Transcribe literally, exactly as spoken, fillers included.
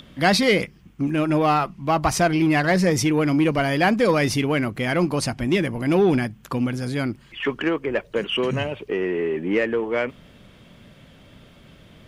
Galle no, no va, va a pasar línea recta a decir, bueno, miro para adelante, o va a decir, bueno, quedaron cosas pendientes, porque no hubo una conversación. Yo creo que las personas eh, dialogan